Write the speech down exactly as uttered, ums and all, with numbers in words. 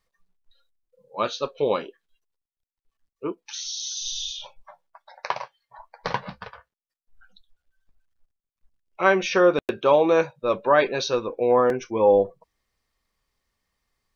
What's the point? Oops. I'm sure the dullness, the brightness of the orange will